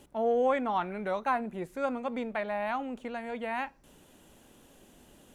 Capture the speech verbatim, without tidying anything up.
โอ้ยหนอนเดี๋ยวก็กลายเป็นผีเสื้อมันก็บินไปแล้วมึงคิดอะไรเยอะแยะ